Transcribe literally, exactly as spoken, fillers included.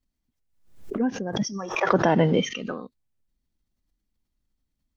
ロス私も行ったことあるんですけど、